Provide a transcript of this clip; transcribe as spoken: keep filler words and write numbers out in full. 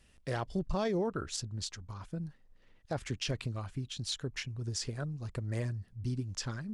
"Apple pie order," said Mister Boffin, after checking off each inscription with his hand like a man beating time.